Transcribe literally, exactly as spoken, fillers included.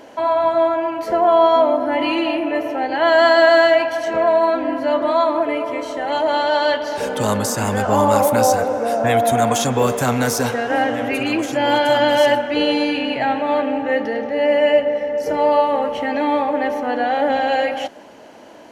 تا حریم فلک چون زبان کشد تو همه سهمه با هم حرف نزن نمیتونم باشم با تم نزن ریزد بی امان به دل ساکنان فلک